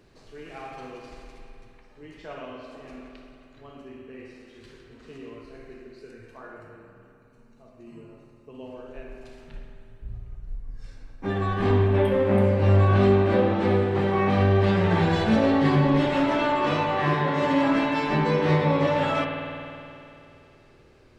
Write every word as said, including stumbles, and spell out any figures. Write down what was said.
three altos, three cellos, and one big bass, which is continuous, actually considered part of the, of the, uh, the lower end.